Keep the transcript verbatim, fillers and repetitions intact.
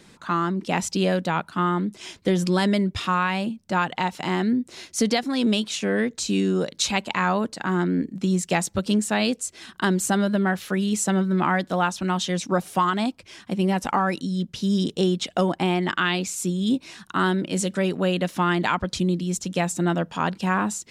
Gastio dot com. There's lemon pie dot f m. So definitely make sure to check out um, these guest booking sites. Um, some of them are free. Some of them are. The last one I'll share is Rephonic. I think that's R E P H O N I C, um, is a great way to find opportunities to guest on other podcasts.